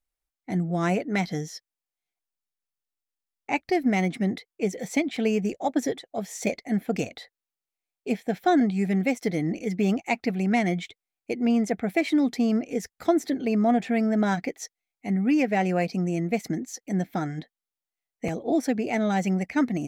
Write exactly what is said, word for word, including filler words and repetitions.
and why it matters. Active management is essentially the opposite of set and forget. If the fund you've invested in is being actively managed, it means a professional team is constantly monitoring the markets and re-evaluating the investments in the fund. They'll also be analysing the companies